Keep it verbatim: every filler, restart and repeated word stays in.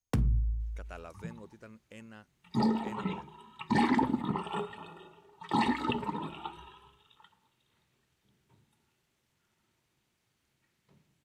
Καταλαβαίνω ότι ήταν ένα... ένα...